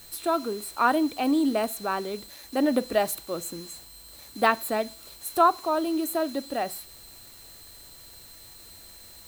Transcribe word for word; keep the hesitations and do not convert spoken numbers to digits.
struggles aren't any less valid than a depressed person's. That said, stop calling yourself depressed.